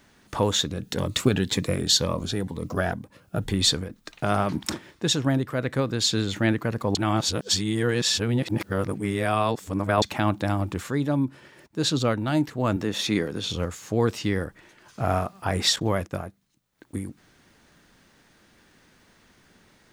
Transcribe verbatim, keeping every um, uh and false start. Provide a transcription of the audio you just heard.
posted it on Twitter today, so I was able to grab a piece of it. Um, this is Randy Credico. This is Randy Credico. That we are from the Val Countdown to Freedom. This is our ninth one this year. This is our fourth year. Uh, I swore I thought we